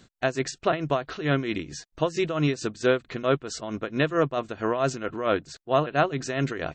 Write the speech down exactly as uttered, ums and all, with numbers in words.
As explained by Cleomedes, Posidonius observed Canopus on but never above the horizon at Rhodes, while at Alexandria,